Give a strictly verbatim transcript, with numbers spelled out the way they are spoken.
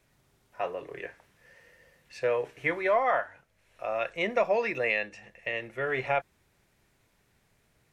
Hallelujah. So here we are uh, in the Holy Land, and very happy.